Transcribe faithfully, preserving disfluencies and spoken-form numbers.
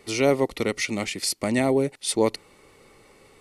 drzewo, które przynosi wspaniały, słodki